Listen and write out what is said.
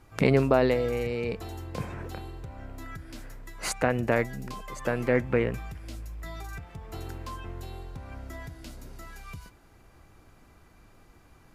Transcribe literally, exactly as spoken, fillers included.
Yan yung bale standard standard ba yun?